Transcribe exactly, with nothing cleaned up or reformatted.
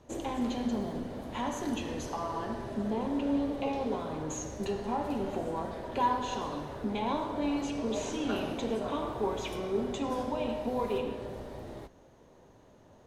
Ladies and gentlemen, passengers on Mandarin Airlines departing for Kaohsiung, now please proceed to the concourse room to await boarding.